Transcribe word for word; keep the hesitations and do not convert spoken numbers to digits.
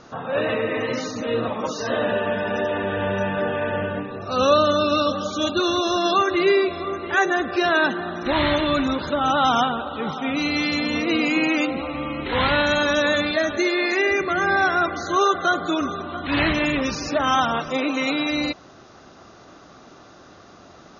باسم الحسين اقصدوني أنا كهف الخائفين ويدي مبسوطة للسائلين.